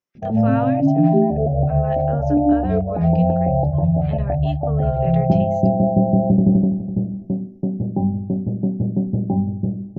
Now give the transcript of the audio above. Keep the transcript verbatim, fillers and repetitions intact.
The flowers and fruit are like those of other Oregon grapes and are equally bitter tasting.